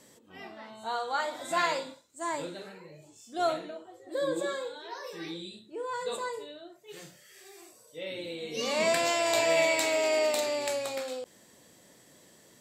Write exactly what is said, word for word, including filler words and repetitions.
Uh, one, Zai, Zai. Blue, blue, Zai. Three. You are Zai. Yay! Yay!